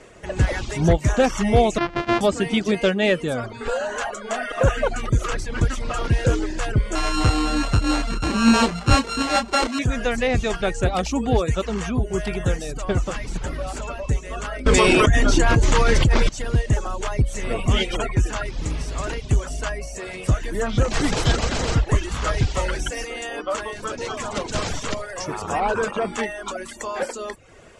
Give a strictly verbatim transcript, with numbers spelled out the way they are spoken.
Mo vdes motra ose ti ku interneti. Ti ku interneti o plakse, ashtu boj, vetëm zhu kur ti ku interneti.